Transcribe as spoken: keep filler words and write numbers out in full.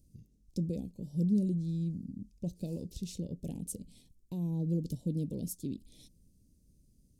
to by jako hodně lidí plakalo, přišlo o práci a bylo by to hodně bolestivý.